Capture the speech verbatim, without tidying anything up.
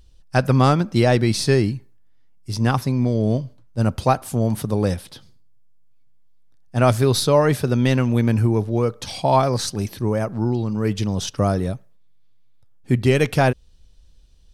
At the moment, the A B C is nothing more than a platform for the left. And I feel sorry for the men and women who have worked tirelessly throughout rural and regional Australia, who dedicated